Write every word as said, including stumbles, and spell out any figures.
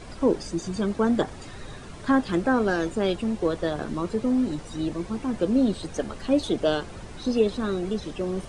后息息相关的。他谈到了在中国的毛泽东以及文化大革命是怎么开始的，世界上历史中